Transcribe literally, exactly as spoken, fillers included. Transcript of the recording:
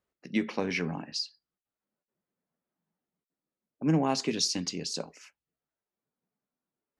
that you close your eyes. I'm going to ask you to center yourself.